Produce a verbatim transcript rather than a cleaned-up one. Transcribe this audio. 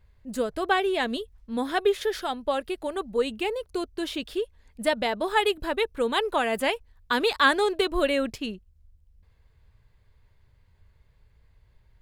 যতবারই আমি মহাবিশ্ব সম্পর্কে কোনও বৈজ্ঞানিক তত্ত্ব শিখি যা ব্যবহারিকভাবে প্রমাণ করা যায়, আমি আনন্দে ভরে উঠি।